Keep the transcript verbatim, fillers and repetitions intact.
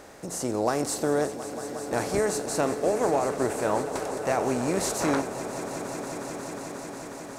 You can see lights through it. Now here's some older waterproof film that we used to